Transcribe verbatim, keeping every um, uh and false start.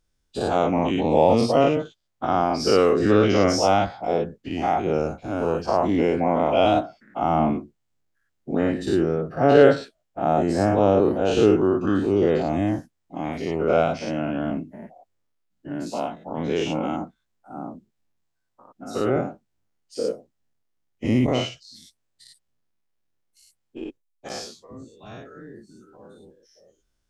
to have more people on the project. Um, so if you're doing Slack, I'd be happy to kind of talk to you more about that. Um, link to the project, uh, the event log, I showed briefly down here. Uh, so for that, and you're in, you're in Slack organization now. Um, so yeah. So, any questions? Yes.